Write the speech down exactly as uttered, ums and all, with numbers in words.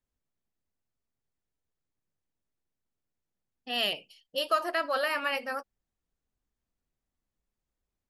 হ্যাঁ, এই কথাটা বলাই আমার একটা